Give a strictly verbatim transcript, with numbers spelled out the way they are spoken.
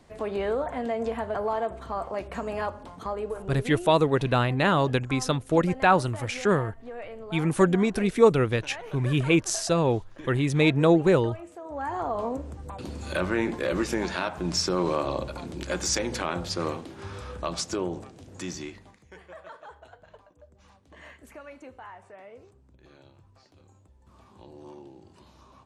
for you, and then you have a lot of like coming up Hollywood movies. But if your father were to die now, there'd be some forty thousand for sure. Even for Dmitry Fyodorovich, whom he hates so, for he's made no will. So well. Every, everything has happened so uh, at the same time, so I'm still dizzy. It's coming too fast, right? Yeah. So, oh.